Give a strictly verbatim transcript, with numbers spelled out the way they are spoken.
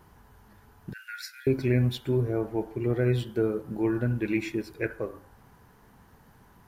The nursery claims to have popularized the "Golden Delicious" apple.